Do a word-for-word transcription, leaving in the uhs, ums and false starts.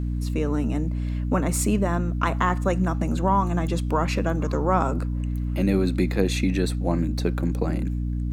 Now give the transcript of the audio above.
feeling, and when I see them, I act like nothing's wrong and I just brush it under the rug. And it was because she just wanted to complain.